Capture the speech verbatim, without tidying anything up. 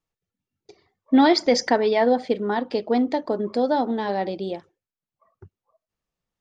No es descabellado afirmar que cuenta con toda una galería.